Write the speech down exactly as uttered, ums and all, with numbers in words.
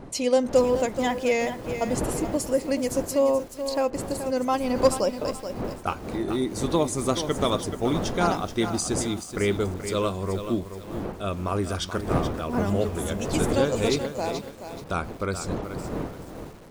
Cílem toho tak nějak je, abyste si poslechli něco, co třeba byste si normálně neposlechli. Tak, sú to vlastne zaškrtávacie políčka a tie by ste si v priebehu celého roku uh, mali zaškrtávať, alebo mohli, ak chcete, hej? Tak, presne, presne.